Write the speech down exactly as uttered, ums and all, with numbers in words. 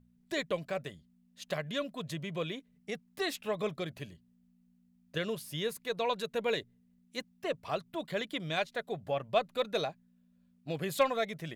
ଏତେ ଟଙ୍କା ଦେଇ ଷ୍ଟାଡିୟମକୁ ଯିବି ବୋଲି ଏତେ ଷ୍ଟ୍ରଗଲ୍ କରିଥିଲି, ତେଣୁ ସି.ଏସ୍.କେ. ଦଳ ଯେତେବେଳେ ଏତେ ଫାଲ୍‌ତୁ ଖେଳିକି ମ୍ୟାଚ୍‌ଟାକୁ ବରବାଦ କରିଦେଲା, ମୁଁ ଭୀଷଣ ରାଗିଥିଲି ।